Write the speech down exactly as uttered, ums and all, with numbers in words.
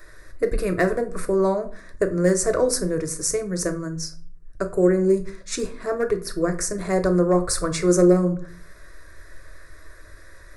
It became evident before long that Mliss had also noticed the same resemblance. Accordingly, she hammered its waxen head on the rocks when she was alone.